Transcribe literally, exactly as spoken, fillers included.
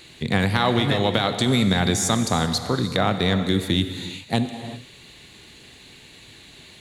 And how we go about doing that is sometimes pretty goddamn goofy. And